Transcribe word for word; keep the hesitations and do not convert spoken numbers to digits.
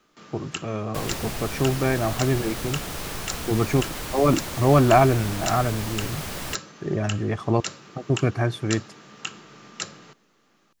آه وكورباتشوف باين او حاجه زي كده. كورباتشوف هو هو اللي اعلن اعلن يعني خلاص فكره الاتحاد السوفيتي.